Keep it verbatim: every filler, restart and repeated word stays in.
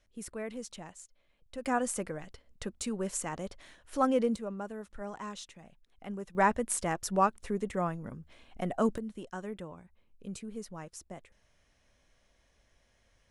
He squared his chest, took out a cigarette, took two whiffs at it, flung it into a mother-of-pearl ashtray, and with rapid steps walked through the drawing room and opened the other door into his wife's bedroom.